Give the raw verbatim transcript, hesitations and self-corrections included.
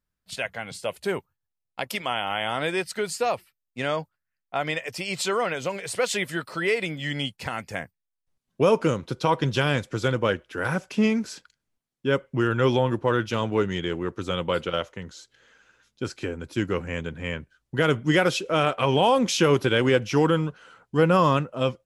that kind of stuff too. I keep my eye on it. It's good stuff, you know? I mean, to each their own, as long, especially if you're creating unique content. Welcome to Talking Giants, presented by DraftKings. Yep, we are no longer part of John Boy Media. We are presented by DraftKings. Just kidding. The two go hand in hand. We got a we got a, uh, a long show today. We have Jordan Raanan of